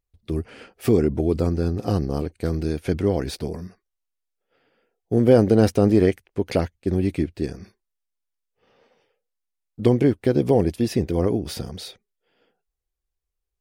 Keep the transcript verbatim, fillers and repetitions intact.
förebådande en annalkande februaristorm. Hon vände nästan direkt på klacken och gick ut igen. De brukade vanligtvis inte vara osams.